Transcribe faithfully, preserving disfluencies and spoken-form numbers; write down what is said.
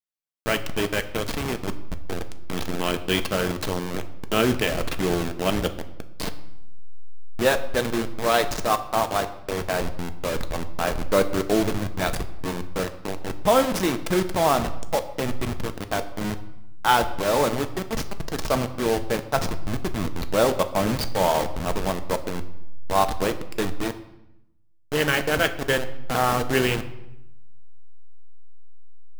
Great to be back, Dossie, using my details on no doubt your wonderful. Yep, going to be great stuff. Can't wait to see how you folks on page. We go through all the ins and outs of very shortly. Holmesy, two-time top ten things that we have been as well, and we've been listening to some of your fantastic interviews as well. The Holmes Files, another one dropping last week. Yeah, mate, that actually been uh, really